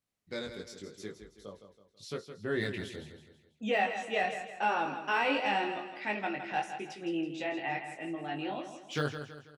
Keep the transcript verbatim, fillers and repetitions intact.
benefits to it too. So, so very interesting. Yes, yes. Um, I am kind of on the cusp between Gen X and millennials. Sure, sure, sure.